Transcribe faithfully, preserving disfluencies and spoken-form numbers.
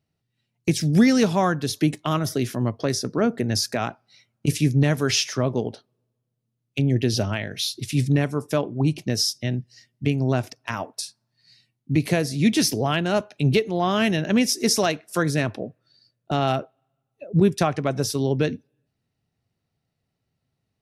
It's really hard to speak honestly from a place of brokenness, Scott, if you've never struggled in your desires, if you've never felt weakness and being left out, because you just line up and get in line. And I mean, it's, it's like, for example, uh, we've talked about this a little bit.